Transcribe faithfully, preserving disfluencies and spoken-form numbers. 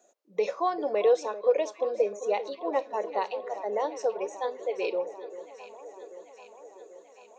Dejó numerosa correspondencia y una carta en catalán sobre Sant Severo.